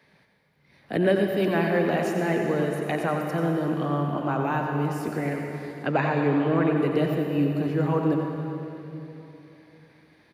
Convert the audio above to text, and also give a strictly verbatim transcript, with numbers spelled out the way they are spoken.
Another thing I heard last night was, as I was telling them um, on my live on Instagram, about how you're mourning the death of you because you're holding the